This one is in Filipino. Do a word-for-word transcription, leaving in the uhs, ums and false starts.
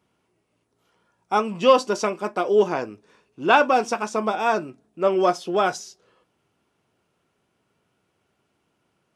Ang Diyos na sangkatauhan laban sa kasamaan ng waswas